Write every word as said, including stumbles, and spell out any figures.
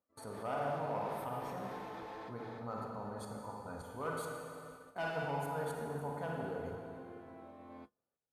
the variable or function with multiple misrecognized words and the whole phrase in the vocabulary.